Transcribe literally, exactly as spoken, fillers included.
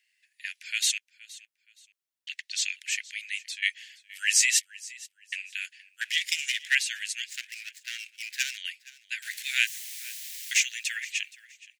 our personal, personal, personal like discipleship. We need to resist, resist, resist. And uh, rebuking the oppressor is not something that's done internally. That requires social interaction. interaction.